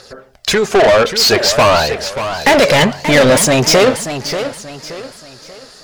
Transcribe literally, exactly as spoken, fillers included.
two four six five. And again, you're listening to